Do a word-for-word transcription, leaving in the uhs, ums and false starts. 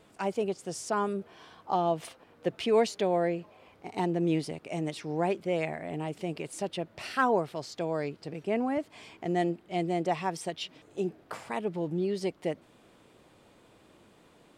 I think it's the sum of the pure story and the music, and it's right there. And I think it's such a powerful story to begin with, and then and then to have such incredible music that